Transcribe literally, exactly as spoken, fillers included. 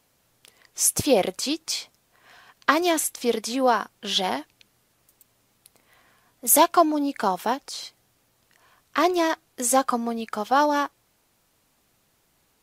Stwierdzić. Ania stwierdziła, że. Zakomunikować. Ania zakomunikowała,